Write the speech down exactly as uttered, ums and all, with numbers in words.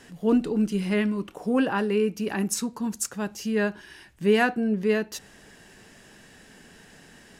rund um die Helmut-Kohl-Allee, die ein Zukunftsquartier werden wird.